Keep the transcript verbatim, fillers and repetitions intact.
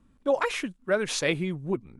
No, I should rather say he wouldn't.